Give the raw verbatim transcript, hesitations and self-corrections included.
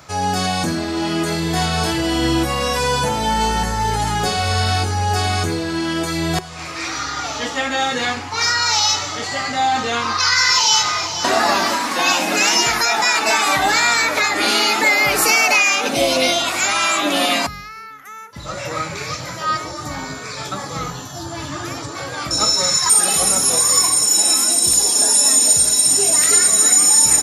استعدادا استعدادا